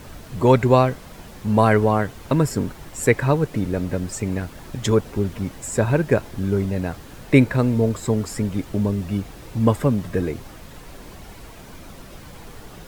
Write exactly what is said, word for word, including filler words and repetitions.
ꯒꯣꯗꯋꯥꯔ, ꯃꯥꯔꯋꯥꯔ ꯑꯃꯁꯨꯡ ꯁꯦꯈꯥꯋꯥꯇꯤ ꯂꯝꯗꯝꯁꯤꯡꯅ ꯖꯣꯙꯄꯨꯔꯒꯤ ꯁꯍꯔꯒ ꯂꯣꯏꯅꯅ ꯇꯤꯡꯈꯪ ꯃꯣꯡꯁꯣꯡꯁꯤꯡꯒꯤ ꯎꯃꯪꯒꯤ ꯃꯐꯝꯗꯨꯗ ꯂꯩ꯫